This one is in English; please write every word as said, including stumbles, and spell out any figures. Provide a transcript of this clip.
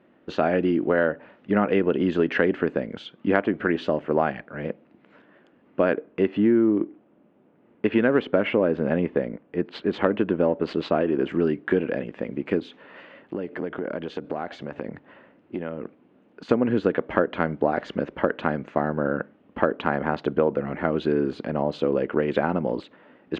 society where you're not able to easily trade for things. You have to be pretty self-reliant, right? But if you if you never specialize in anything, it's it's hard to develop a society that's really good at anything, because like like I just said, blacksmithing, you know, someone who's like a part-time blacksmith, part-time farmer, part-time has to build their own houses and also like raise animals is